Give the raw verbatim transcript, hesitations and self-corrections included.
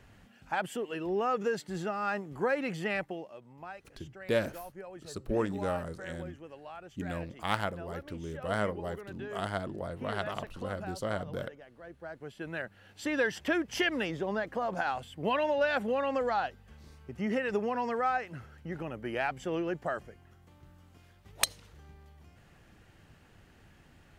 I absolutely love this design. Great example of Mike to death supporting you guys, and you know, I had a life to live. I had a life to. I had life. I had options. I had this. I had that. They got great breakfast in there. See, there's two chimneys on that clubhouse. One on the left, one on the right. If you hit it, the one on the right, you're going to be absolutely perfect.